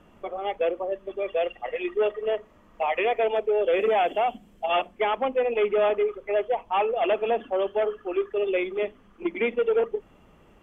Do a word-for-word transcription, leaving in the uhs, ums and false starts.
ઘર પાસે ઘર ભાડે લીધું હતું ને ભાડેના ઘરમાં તેઓ રહી રહ્યા હતા ત્યાં પણ તેને લઈ જવા દેવી શક્યતા છે. હાલ અલગ અલગ સ્થળો પર પોલીસ લઈને નીકળી છે.